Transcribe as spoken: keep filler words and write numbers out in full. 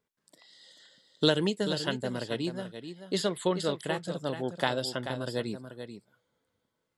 L'ermita de Santa Margarida és al fons del cràter del volcà de Santa Margarida.